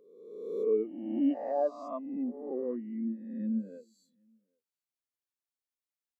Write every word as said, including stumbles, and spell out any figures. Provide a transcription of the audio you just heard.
We have something for you in this.